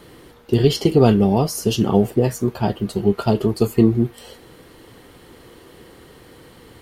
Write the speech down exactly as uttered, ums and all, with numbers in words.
Die richtige Balance zwischen Aufmerksamkeit und Zurückhaltung zu finden.